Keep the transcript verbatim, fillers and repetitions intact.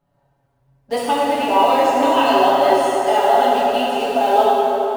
This one hundred fifty dollars, you know what, I love this, and I love the new key too, but I love